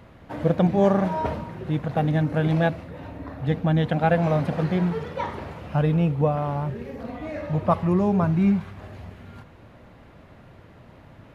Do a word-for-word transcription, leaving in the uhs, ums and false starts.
bertempur di pertandingan preliminary Jackmania Cengkareng melawan Seventeen. Hari ini gua bupak dulu, mandi,